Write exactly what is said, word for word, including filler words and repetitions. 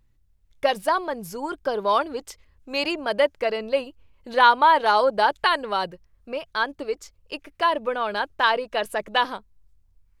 ਕਰਜ਼ਾ ਮਨਜ਼ੂਰ ਕਰਵਾਉਣ ਵਿੱਚ ਮੇਰੀ ਮਦਦ ਕਰਨ ਲਈ ਰਾਮਾਰਾਓ ਦਾ ਧੰਨਵਾਦ। ਮੈਂ ਅੰਤ ਵਿੱਚ ਇੱਕ ਘਰ ਬਣਾਉਣਾ ਤਾਰੇ ਕਰ ਸਕਦਾ ਹਾਂ।